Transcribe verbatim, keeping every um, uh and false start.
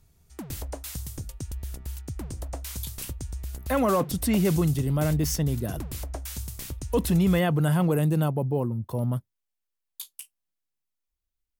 E nwere ọtụtụ ihe bụ njirimara ndị Senegal. Otu n'ime ya bụ na ha nwere ndị na-agba bọọlụ nke ọma.